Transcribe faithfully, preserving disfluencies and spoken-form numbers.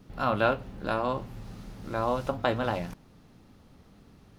อ้าวแล้วแล้วแล้วต้องไปเมื่อไหร่อ่ะ